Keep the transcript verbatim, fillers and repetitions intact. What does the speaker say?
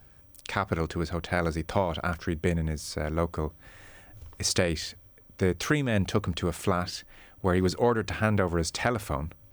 capital to his hotel as he thought after he'd been in his uh, local estate. The three men took him to a flat where he was ordered to hand over his telephone